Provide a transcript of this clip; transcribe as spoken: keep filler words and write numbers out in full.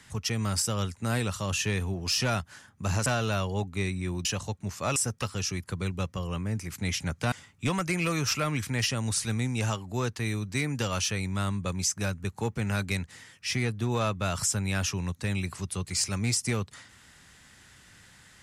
חודשי מאסר על תנאי לאחר שהורשע בהסתה להרוג יהודי. שהחוק מופעל קצת אחרי שהוא התקבל בפרלמנט לפני שנתיים. יום הדין לא יושלם לפני שהמוסלמים יהרגו את היהודים, דרש האימאם במסגד בקופנהגן, שידוע באכסניה שהוא נותן לקבוצות אסלאמיסטיות.